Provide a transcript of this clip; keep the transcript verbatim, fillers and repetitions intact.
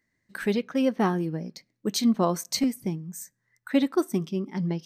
Critically evaluate, which involves two things: critical thinking and making